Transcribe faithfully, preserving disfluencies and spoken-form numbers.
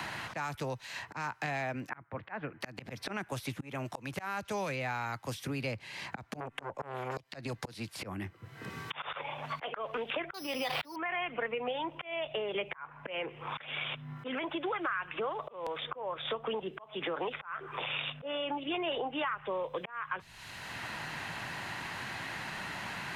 ha, ehm, ha portato tante persone a costituire un comitato e a costruire appunto lotta di opposizione. Ecco, cerco di riassumere brevemente eh, le tappe. Il ventidue maggio oh, scorso, quindi pochi giorni fa, eh, mi viene inviato da